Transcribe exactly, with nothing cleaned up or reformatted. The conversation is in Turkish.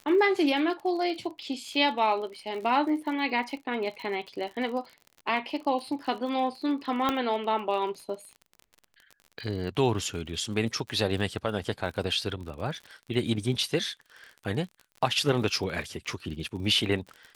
Ama bence yemek olayı çok kişiye bağlı bir şey. Yani bazı insanlar gerçekten yetenekli. Hani bu erkek olsun kadın olsun tamamen ondan bağımsız. Ee, doğru söylüyorsun. Benim çok güzel yemek yapan erkek arkadaşlarım da var. Bir de ilginçtir. Hani aşçıların da çoğu erkek. Çok ilginç. Bu Michelin